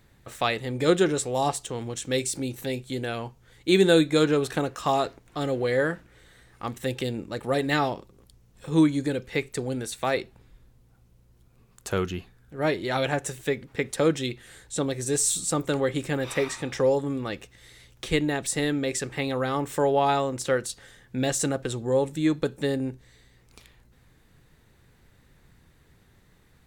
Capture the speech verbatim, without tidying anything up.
fight him. Gojo just lost to him, which makes me think, you know, even though Gojo was kind of caught unaware, I'm thinking, like, right now, who are you going to pick to win this fight? Toji. Right, yeah, I would have to pick, pick Toji. So I'm like, is this something where he kind of takes control of him, like, kidnaps him, makes him hang around for a while, and starts messing up his worldview, but then...